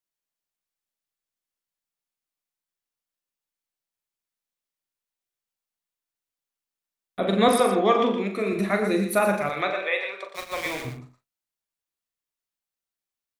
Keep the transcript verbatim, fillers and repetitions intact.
بتنظم، وبرضه ممكن دي حاجة زي دي تساعدك على المدى البعيد إن أنت تنظم يومك.